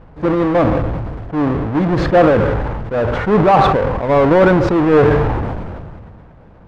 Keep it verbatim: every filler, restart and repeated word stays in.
Simeon monk who rediscovered the true gospel of our Lord and Savior